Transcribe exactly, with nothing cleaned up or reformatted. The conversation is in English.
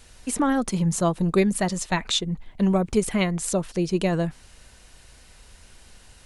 He smiled to himself in grim satisfaction and rubbed his hands softly together.